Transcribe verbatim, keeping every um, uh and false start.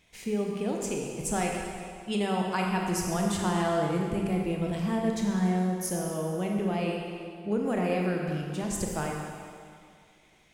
feel guilty. It's like, you know, I have this one child. I didn't think I'd be able to have a child. So when do I, when would I ever be justified